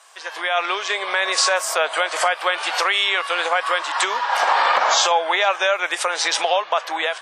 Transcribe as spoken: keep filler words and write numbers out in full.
That we are losing many sets, uh, twenty-five twenty-three or twenty-five twenty-two, so we are there, the difference is small, but we have